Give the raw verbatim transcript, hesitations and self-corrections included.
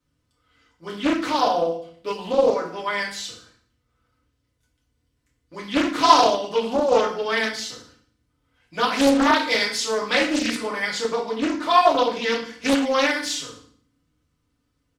When you call, the Lord will answer. When you call, the Lord will answer. Not he might answer, or maybe he's going to answer, but when you call on him, he will answer.